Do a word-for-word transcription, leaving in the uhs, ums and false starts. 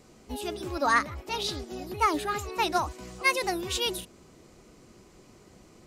的确并不短，但是一旦刷新被动，那就等于是